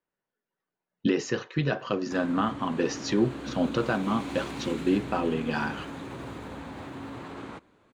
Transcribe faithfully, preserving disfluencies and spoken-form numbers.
Les circuits d'approvisionnement en bestiaux sont totalement perturbés par les guerres.